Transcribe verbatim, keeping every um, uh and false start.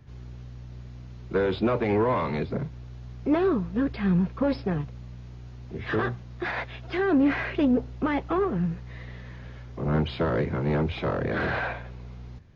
There's nothing wrong, is there? No, no, Tom, of course not. You sure? Uh, Tom, you're hurting my arm. Well, I'm sorry, honey. I'm sorry. I...